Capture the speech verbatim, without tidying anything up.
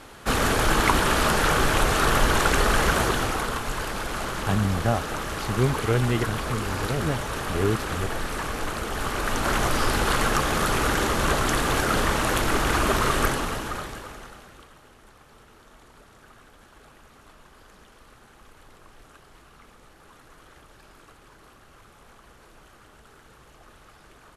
아닙니다. 지금 그런 얘기를 하시는 분들은 네. 매우 잘못합니다.